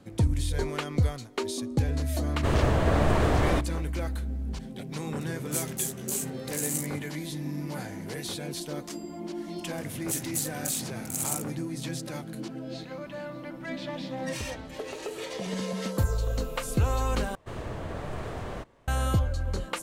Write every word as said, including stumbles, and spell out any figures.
We do the same when I'm gone. It's a telephone. Right on the clock, like no one ever locked. Telling me the reason why race shall stop. Try to flee the disaster. All we do is just talk. Slow down the pressure. Slow down.